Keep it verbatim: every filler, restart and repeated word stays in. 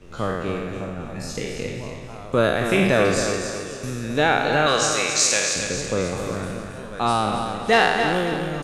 card game, if I'm not mistaken. But I think that was that that was the extent of this playoff run. Um, that.